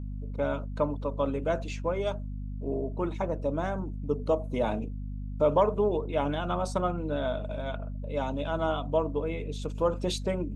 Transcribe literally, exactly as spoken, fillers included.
ك- كمتطلبات شوية، وكل حاجة تمام بالضبط يعني. فبرضو يعني انا مثلا آه، آه، يعني انا برضو ايه السوفت وير تيستنج